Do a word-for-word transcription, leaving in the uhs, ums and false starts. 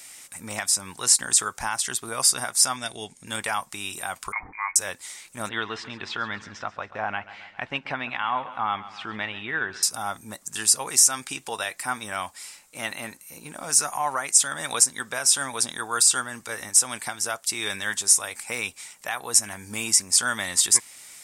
I may have some listeners who are pastors, but we also have some that will no doubt be uh, that, you know, you're listening to sermons and stuff like that. And I, I think coming out um, through many years, uh, there's always some people that come, you know, and, and you know, it was an all right sermon. It wasn't your best sermon. It wasn't your worst sermon. But and someone comes up to you and they're just like, hey, that was an amazing sermon. It's just